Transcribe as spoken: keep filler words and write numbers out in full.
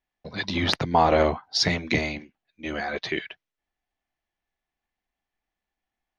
had used the motto "Same game, new attitude".